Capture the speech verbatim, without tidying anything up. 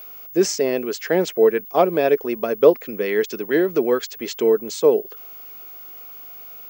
This sand was transported automatically by belt conveyors to the rear of the works to be stored and sold.